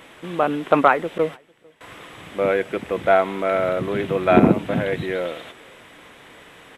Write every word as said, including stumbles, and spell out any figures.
ban sầm rải được rồi bởi cực tổ tam nuôi đô la phải hay gì